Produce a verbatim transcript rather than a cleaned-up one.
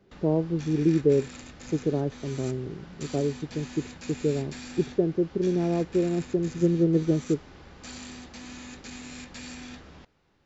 povos e líderes culturais também, em vários diferentes tipos de sociedade. E, portanto, a determinada altura nós temos, temos a emergência